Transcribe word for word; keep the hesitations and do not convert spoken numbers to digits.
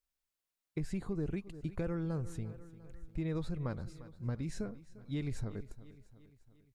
Es hijo de Rick y Carol Lansing. Tiene dos hermanas, Marissa y Elizabeth.